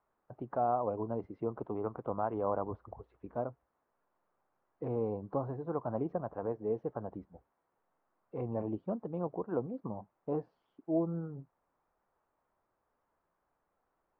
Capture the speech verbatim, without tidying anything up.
o alguna decisión que tuvieron que tomar y ahora buscan justificar. Eh, entonces eso lo canalizan a través de ese fanatismo. En la religión también ocurre lo mismo. Es un